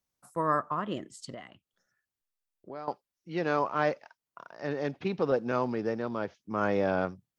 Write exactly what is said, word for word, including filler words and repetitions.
for our audience today? Well, you know, I and, and people that know me, they know my my uh,